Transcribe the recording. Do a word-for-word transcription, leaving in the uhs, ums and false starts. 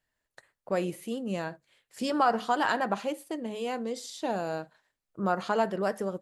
كويسين يعني. في مرحلة أنا بحس إن هي مش آه، مرحلة دلوقتي واخدة